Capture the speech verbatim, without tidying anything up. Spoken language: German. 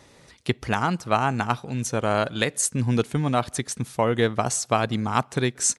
Geplant war nach unserer letzten hundertfünfundachtzigsten Folge, was war die Matrix,